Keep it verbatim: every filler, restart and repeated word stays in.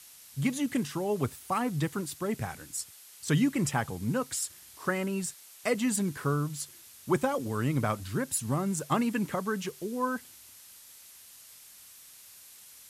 gives you control with five different spray patterns, so you can tackle nooks, crannies, edges, and curves without worrying about drips, runs, uneven coverage, or